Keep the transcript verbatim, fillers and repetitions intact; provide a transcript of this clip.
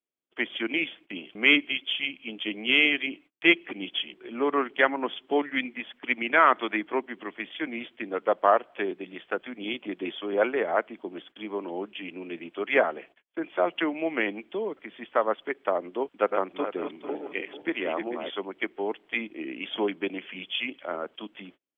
professionisti, medici, ingegneri, tecnici. Loro richiamano spoglio indiscriminato dei propri professionisti da parte degli Stati Uniti e dei suoi alleati, come scrivono oggi in un editoriale. Senz'altro è un momento che si stava aspettando da tanto tempo e speriamo insomma, che porti eh, i suoi benefici a tutti